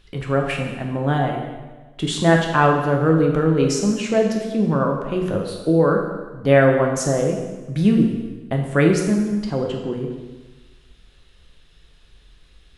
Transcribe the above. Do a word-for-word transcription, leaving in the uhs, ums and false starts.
interruption, and melee, to snatch out of the hurly-burly some shreds of humor or pathos, or, dare one say, beauty, and phrase them intelligibly.